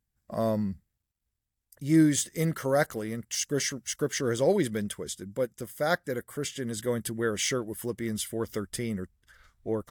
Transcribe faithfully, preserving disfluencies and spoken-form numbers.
um, used incorrectly, and scripture, scripture has always been twisted. But the fact that a Christian is going to wear a shirt with Philippians four thirteen or or